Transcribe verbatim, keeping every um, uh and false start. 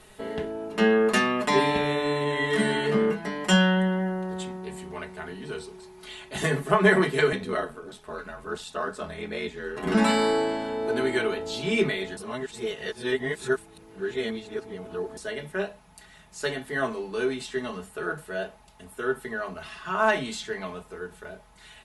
If you want to kind of use those looks. And from there we go into our first part, and our verse starts on A major. And then we go to a G major. Second fret, second finger on the low E string on the third fret, and third finger on the high E string on the third fret.